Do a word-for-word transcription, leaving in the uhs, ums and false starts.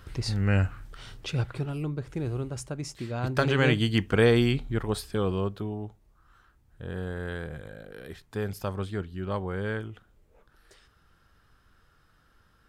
Ναι. Και για ποιον άλλον παίχτη είναι τώρα τα στατιστικά. Ήταν και μερικοί Κυπρέοι, Γιώργος Θεοδότου, ήρθε Σταύρος Γεωργίου του ΑΠΟΕΛ.